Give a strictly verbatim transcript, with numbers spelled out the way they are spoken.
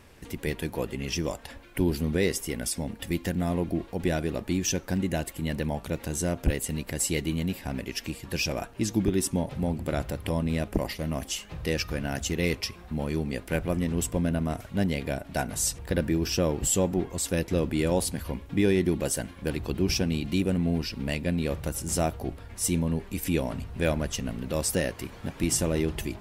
petoj godini života. Tužnu vest je na svom Twitter nalogu objavila bivša kandidatkinja demokrata za predsjednika Sjedinjenih Američkih Država. Izgubili smo mog brata Tonija prošle noći. Teško je naći reči. Moj um je preplavljen uspomenama na njega danas. Kada bi ušao u sobu, osvetleo bi je osmehom. Bio je ljubazan, velikodušan i divan muž Megan i otac Zaku, Simonu i Fioni. Veoma će nam nedostajati, napisala je u tweetu.